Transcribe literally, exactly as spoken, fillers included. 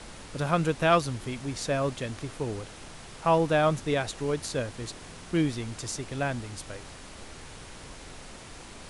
At a hundred thousand feet we sailed gently forward, hull down to the asteroid's surface, cruising to seek a landing space.